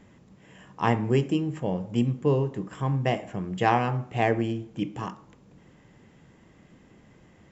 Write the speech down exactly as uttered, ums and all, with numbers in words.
I'm waiting for Dimple to come back from Jalan Pari Dedap